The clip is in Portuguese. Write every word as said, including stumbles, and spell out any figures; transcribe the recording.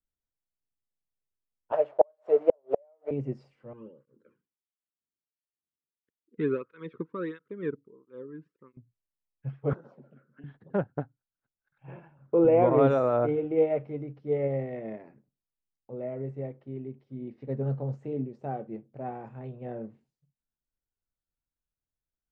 A resposta seria Larry Strong. Exatamente o que eu falei, né? Primeiro, pô, Larry Strong. O Larry, ele é aquele que é... O Larry é aquele que fica dando conselhos, sabe? Pra rainha...